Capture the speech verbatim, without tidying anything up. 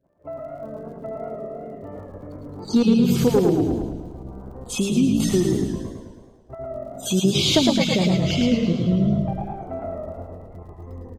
因父及子及圣神之名。